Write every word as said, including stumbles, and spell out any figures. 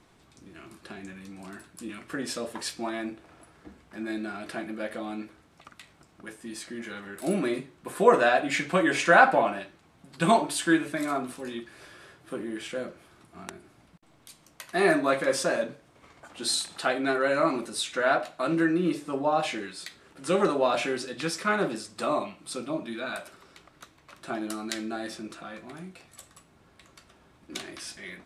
you know, tighten it anymore. You know, pretty self-explanatory. And then uh, tighten it back on with the screwdriver. Only, before that, you should put your strap on it. Don't screw the thing on before you put your strap on it. And, like I said, just tighten that right on with the strap underneath the washers. If it's over the washers, it just kind of is dumb, so don't do that. Tighten it on there nice and tight like. Nice and